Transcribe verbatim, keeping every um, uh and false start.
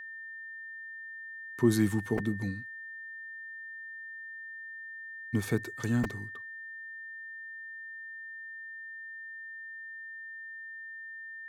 Posez-vous pour de bon. Ne faites rien d'autre.